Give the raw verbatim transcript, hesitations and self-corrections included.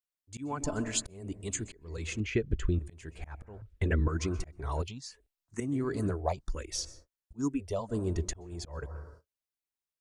Do you want to understand the intricate relationship between venture capital and emerging technologies? Then you're in the right place. We'll be delving into Tony's article.